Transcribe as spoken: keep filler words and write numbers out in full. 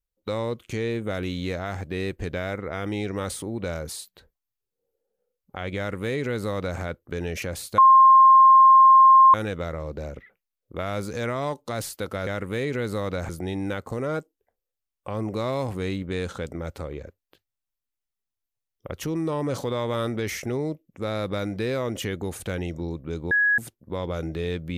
داد که ولی عهد پدر امیر مسعود است. اگر وی رضا دهد به نشستن برادر و از عراق قصد قدر وی رضا دهزنین نکند، آنگاه وی به خدمت آید. و چون نام خداوند بشنود و بنده آنچه گفتنی بود بگفت، با بنده بی